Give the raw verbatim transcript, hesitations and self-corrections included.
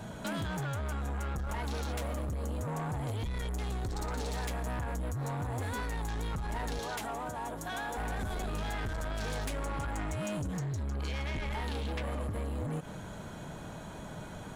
I can do anything you want. Want me to have your boy. Have you a whole lot of fun. If you want me, I can do anything you need.